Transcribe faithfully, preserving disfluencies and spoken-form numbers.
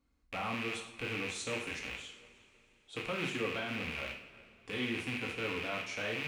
boundless, pitiless selfishness. Suppose you abandoned her. Dare you think of her without shame?